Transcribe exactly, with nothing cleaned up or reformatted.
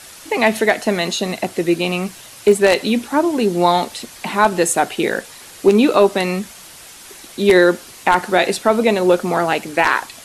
thing I forgot to mention at the beginning is that you probably won't have this up here. When you open your Acrobat, it's probably going to look more like that.